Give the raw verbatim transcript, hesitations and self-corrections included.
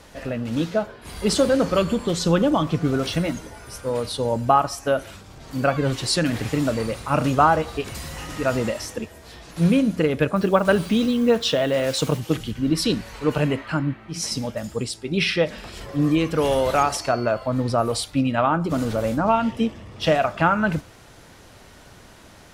la nemica, risolvendo però il tutto, se vogliamo, anche più velocemente. Questo il suo burst in rapida successione, mentre Trinda deve arrivare e tirare dei destri. Mentre per quanto riguarda il peeling c'è le, soprattutto il kick di Lee Sin, quello prende tantissimo tempo, rispedisce indietro Rascal quando usa lo spin in avanti, quando usa lei in avanti, c'è Rakan che